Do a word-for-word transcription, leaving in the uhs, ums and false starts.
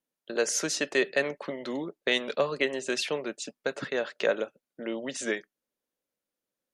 La société Nkundu a une organisation de type patriarcal, le Wise.